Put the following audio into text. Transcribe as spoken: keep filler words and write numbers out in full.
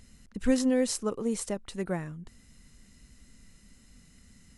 The prisoner slowly stepped to the ground.